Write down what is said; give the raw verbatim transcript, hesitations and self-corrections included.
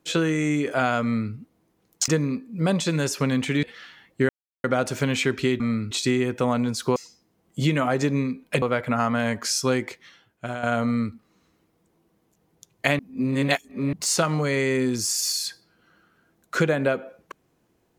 actually um, didn't mention this when introduced. You're about to finish your PhD at the London School. You know, I didn't I of economics, like, um, and in some ways could end up